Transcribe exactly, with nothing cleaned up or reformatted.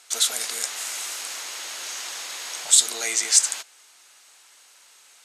Best way to do it. Also the laziest.